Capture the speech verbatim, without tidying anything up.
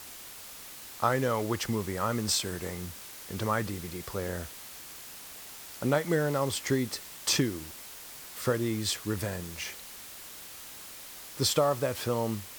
I know which movie I'm inserting into my D V D player. A Nightmare on Elm Street two, Freddy's Revenge. The star of that film